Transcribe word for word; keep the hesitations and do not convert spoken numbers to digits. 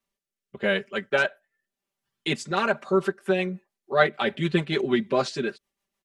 Okay, like that. It's not a perfect thing, right? I do think it will be busted at